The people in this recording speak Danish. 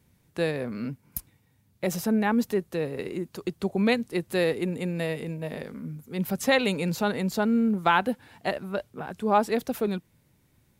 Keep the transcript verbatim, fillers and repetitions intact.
øh, altså sådan nærmest et, et, et dokument, et, en, en, en, en fortælling, en sådan, en sådan var det. Du har også efterfølgende